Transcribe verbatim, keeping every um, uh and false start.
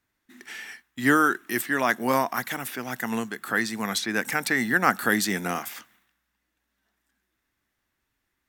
you're if you're like, well, I kind of feel like I'm a little bit crazy when I see that. Can I tell you, you're not crazy enough.